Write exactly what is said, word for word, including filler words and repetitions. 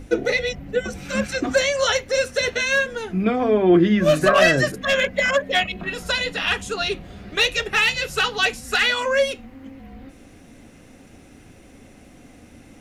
The baby do such a thing like this to him! No, he's well, dead. So he's his favorite character, and he decided to actually make him hang himself like Sayori?